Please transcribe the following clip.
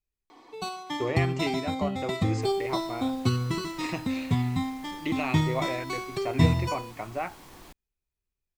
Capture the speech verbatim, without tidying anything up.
Tuổi em thì đang còn đầu tư sức để học mà. Đi làm thì gọi là được trả lương, chứ còn cảm giác